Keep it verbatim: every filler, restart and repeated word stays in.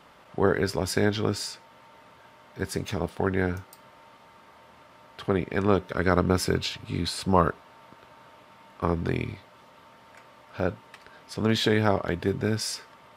Where is Los Angeles? It's in California. twenty. And look, I got a message. Use smart on the H U D. So let me show you how I did this.